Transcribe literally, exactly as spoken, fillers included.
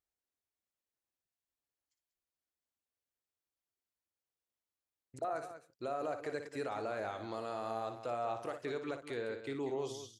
لا لا لا، كده كتير عليا يا عم. انا انت هتروح تجيب لك كيلو رز